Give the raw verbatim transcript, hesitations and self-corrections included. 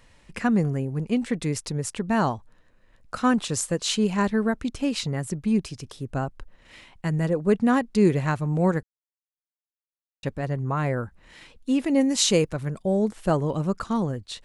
Comingly when introduced to Mister Bell, conscious that she had her reputation as a beauty to keep up, and that it would not do to have a Mordecai and admire, even in the shape of an old fellow of a college,